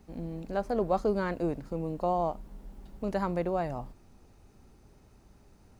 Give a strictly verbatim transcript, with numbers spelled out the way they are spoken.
อืมแล้วสรุปว่าคืองานอื่นคือมึงก็มึงจะทำไปด้วยเหรอ